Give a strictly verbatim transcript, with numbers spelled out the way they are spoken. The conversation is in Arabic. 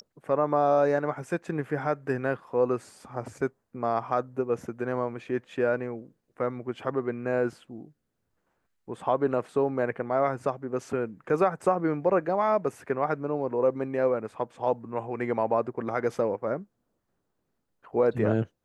فانا ما يعني ما حسيتش ان في حد هناك خالص، حسيت مع حد بس الدنيا ما مشيتش يعني، وفاهم ما كنتش حابب الناس و... واصحابي نفسهم يعني. كان معايا واحد صاحبي بس، كذا واحد صاحبي من بره الجامعه، بس كان واحد منهم اللي قريب مني قوي يعني، اصحاب صحاب بنروح ونيجي مع بعض كل حاجه سوا، فاهم؟ اخوات يعني. تمام.